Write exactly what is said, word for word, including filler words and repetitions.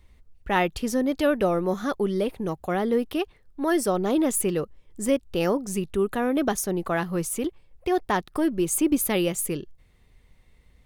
প্ৰাৰ্থীজনে তেওঁৰ দৰমহা উল্লেখ নকৰালৈকে মই জনাই নাছিলো যে তেওঁক যিটোৰ কাৰণে বাছনি কৰা হৈছিল তেওঁ তাতকৈ বেছি বিচাৰি আছিল।